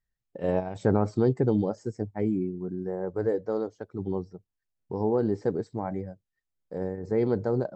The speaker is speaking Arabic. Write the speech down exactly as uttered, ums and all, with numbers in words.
آه، عشان عثمان كان المؤسس الحقيقي واللي بدأ الدولة بشكل منظم، وهو اللي ساب اسمه عليها. آه، زي ما الدولة